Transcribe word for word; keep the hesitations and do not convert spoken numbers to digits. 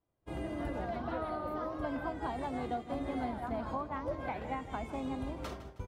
Mình không phải là người đầu tiên nhưng mình sẽ cố gắng chạy ra khỏi xe nhanh nhất.